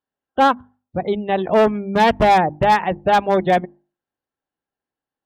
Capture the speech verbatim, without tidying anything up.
فإن الأمة تأثم جميعا